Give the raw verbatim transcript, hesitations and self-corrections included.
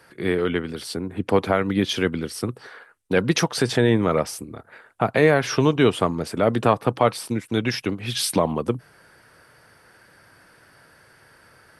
e, ölebilirsin, hipotermi geçirebilirsin. Ya birçok seçeneğin var aslında. Ha, eğer şunu diyorsan mesela bir tahta parçasının üstüne düştüm, hiç ıslanmadım.